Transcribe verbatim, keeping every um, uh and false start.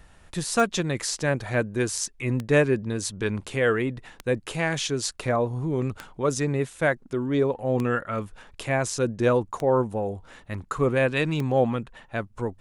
To such an extent had this indebtedness been carried that Cassius Calhoun was in effect the real owner of Casa del Corvo, and could at any moment have proclaimed